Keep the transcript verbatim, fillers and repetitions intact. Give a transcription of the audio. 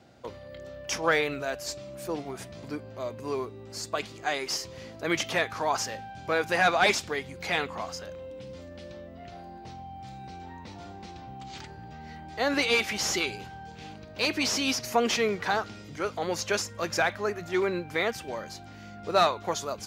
terrain that's filled with blue, uh, blue spiky ice, that means you can't cross it. But if they have Ice Break, you can cross it. And the A P C. A P Cs function kind of almost just exactly like they do in Advance Wars. Without, of course, without